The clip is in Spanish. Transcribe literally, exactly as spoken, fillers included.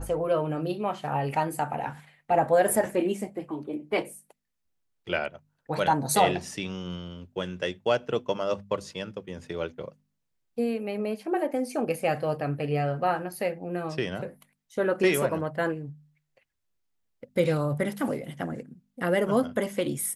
seguro de uno mismo ya alcanza para, para poder ser feliz estés con quien estés. Claro. O bueno, estando solo. El cincuenta y cuatro coma dos por ciento piensa igual que vos. Sí, me, me llama la atención que sea todo tan peleado. Va, no sé, uno... Sí, ¿no? Yo, yo lo pienso sí, bueno. como tan... Pero, pero está muy bien, está muy bien. A ver, vos Ajá. preferís